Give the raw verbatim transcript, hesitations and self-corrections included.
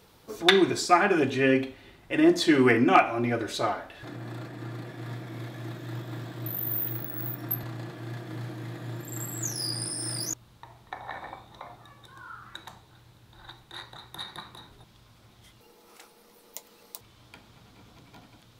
through the side of the jig and into a nut on the other side.